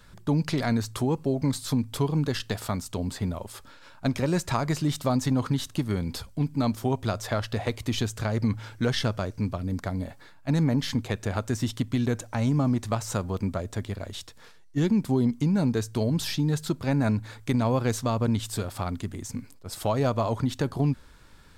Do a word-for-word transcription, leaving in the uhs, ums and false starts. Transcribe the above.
Dunkel eines Torbogens zum Turm des Stephansdoms hinauf. An grelles Tageslicht waren sie noch nicht gewöhnt. Unten am Vorplatz herrschte hektisches Treiben, Löscharbeiten waren im Gange. Eine Menschenkette hatte sich gebildet, Eimer mit Wasser wurden weitergereicht. Irgendwo im Innern des Doms schien es zu brennen, genaueres war aber nicht zu erfahren gewesen. Das Feuer war auch nicht der Grund.